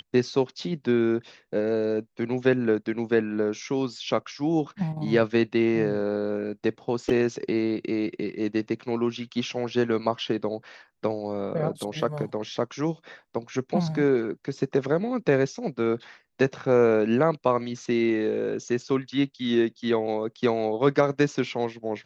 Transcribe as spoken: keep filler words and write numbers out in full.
des sorties de, euh, de nouvelles, de nouvelles choses chaque jour. Il y Mm, avait des, mm, euh, des process et, et- et- et des technologies qui changeaient le marché dans, dans, oui, euh, dans chaque, absolument. dans chaque jour. Donc, je pense Mm, que, que c'était vraiment intéressant de, d'être euh, l'un parmi ces, euh, ces soldiers qui, qui ont, qui ont regardé ce changement.